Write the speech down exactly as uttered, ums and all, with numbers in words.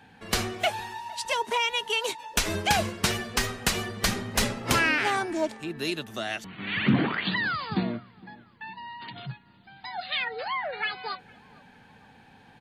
Still panicking. No, I'm good. He needed that.